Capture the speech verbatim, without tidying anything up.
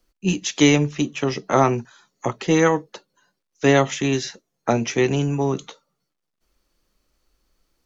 Each game features an arcade, versus, and training mode.